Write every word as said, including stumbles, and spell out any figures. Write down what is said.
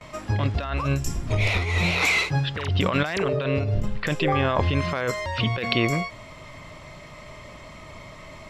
Und dann stelle ich die online und dann könnt ihr mir auf jeden Fall Feedback geben.